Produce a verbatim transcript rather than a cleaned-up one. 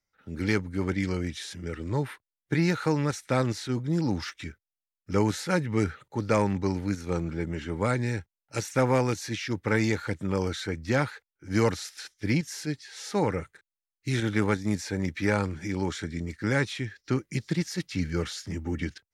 Глеб Гаврилович Смирнов приехал на станцию Гнилушки. До усадьбы, куда он был вызван для межевания, оставалось еще проехать на лошадях верст тридцать-сорок. Ежели возница не пьян и лошади не клячи, то и тридцати верст не будет.